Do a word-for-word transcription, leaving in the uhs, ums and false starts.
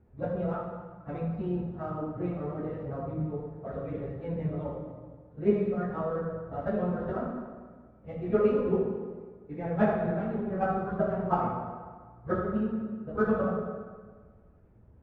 Lift me up, having seen how great our Lord is and how beautiful our salvation is in Him alone. Today we start our uh, study on First John. And if you're able to, if you have your Bible, you can kindly open your Bible to First John chapter five, verse fourteen, the first book of